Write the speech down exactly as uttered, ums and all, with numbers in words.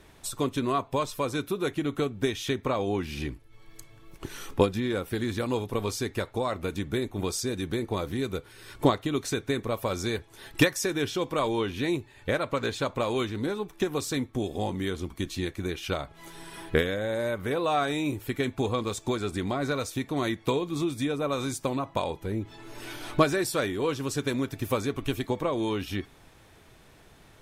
Se continuar, posso fazer tudo aquilo que eu deixei para hoje. Bom dia, feliz dia novo para você que acorda de bem com você, de bem com a vida, com aquilo que você tem para fazer. O que é que você deixou para hoje, hein? Era para deixar para hoje mesmo, porque você empurrou mesmo, porque tinha que deixar. É, vê lá, hein? Fica empurrando as coisas demais, elas ficam aí todos os dias, elas estão na pauta, hein? Mas é isso aí, hoje você tem muito o que fazer porque ficou para hoje.